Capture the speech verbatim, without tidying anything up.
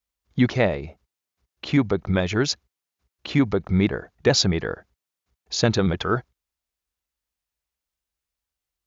U K. Cubic measures, cubic meter, decimeter, centimeter,